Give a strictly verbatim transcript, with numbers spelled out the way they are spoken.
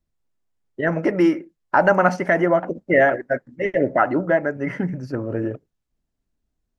Ya mungkin di ada manasik haji waktu itu ya, kita kita ya lupa juga nanti kan gitu sebenarnya.